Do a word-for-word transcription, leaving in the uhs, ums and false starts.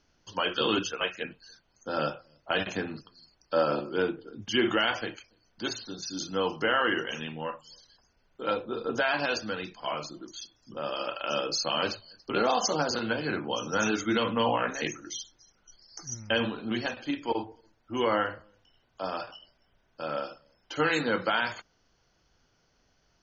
my village, and I can uh, I can uh, uh, geographic distance is no barrier anymore. Uh, that has many positive uh, uh, sides, but it also has a negative one. And that is, we don't know our neighbors, mm. and we have people who are uh, uh, turning their back